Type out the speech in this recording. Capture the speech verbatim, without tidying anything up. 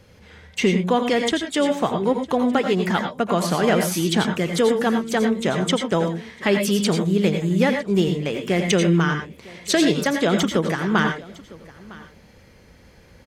全國嘅出租房屋供不應求，不過所有市場嘅租金增長速度係自從二零二一年嚟嘅最慢。雖然增長速度減慢，